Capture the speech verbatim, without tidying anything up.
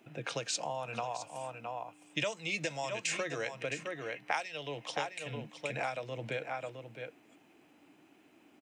the clicks on and off, on and off. You don't need them on to trigger it, but it, trigger it. Adding a little click, adding a little click can add a little bit, add a little bit.